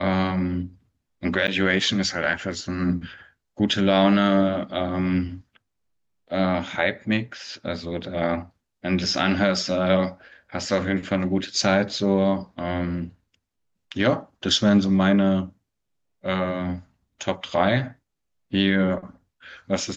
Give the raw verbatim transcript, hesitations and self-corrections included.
Ähm, und Graduation ist halt einfach so ein gute Laune, ähm, äh, Hype-Mix. Also da, wenn du das anhörst, äh, hast du auf jeden Fall eine gute Zeit. So, ähm, ja, das wären so meine äh, Top drei. Hier, was ist